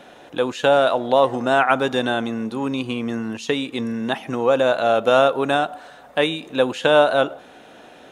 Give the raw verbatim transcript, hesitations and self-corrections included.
لو شاء الله ما عبدنا من دونه من شيء نحن ولا آباؤنا، أي لو شاء